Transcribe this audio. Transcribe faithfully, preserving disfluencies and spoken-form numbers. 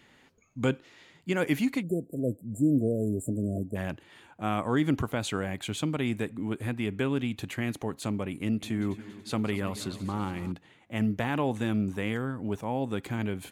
But, you know, if you could get like Jean Grey or something like that, uh, or even Professor X, or somebody that w- had the ability to transport somebody into somebody else's mind and battle them there with all the kind of